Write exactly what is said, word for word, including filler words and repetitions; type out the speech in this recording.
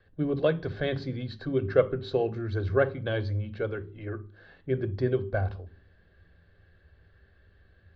We would like to fancy these two intrepid soldiers as recognizing each other here in the din of battle.